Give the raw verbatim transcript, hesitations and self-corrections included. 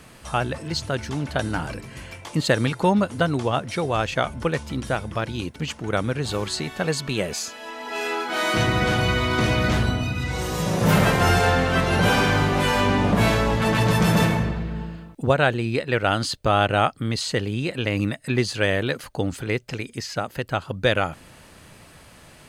bħal l-istaġun tan-nar. Insermilkom dan huwa ġewwaxa bulettin ta' aħbarijiet miġbura mir-riżorsi tal-S B S. Wara li l-Iran spara missili lejn l-Iżrael f'konflitt li issa fetaħ bera